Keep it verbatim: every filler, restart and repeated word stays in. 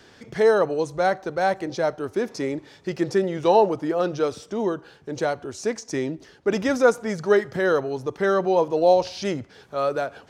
parables back to back in chapter fifteen. He continues on with the unjust steward in chapter sixteen. But he gives us these great parables, the parable of the lost sheep, uh, that